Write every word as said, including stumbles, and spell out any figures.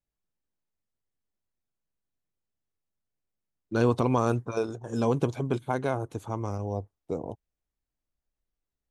ايوه، طالما انت لو انت بتحب الحاجه هتفهمها وهت...